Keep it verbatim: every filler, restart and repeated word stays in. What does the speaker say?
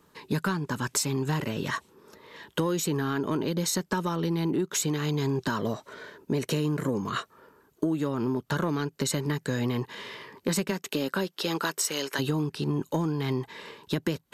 ja kantavat sen värejä. Toisinaan on edessä tavallinen yksinäinen talo, melkein ruma, ujon, mutta romanttisen näköinen, ja se kätkee kaikkien katseelta jonkin onnen ja pettymyksen.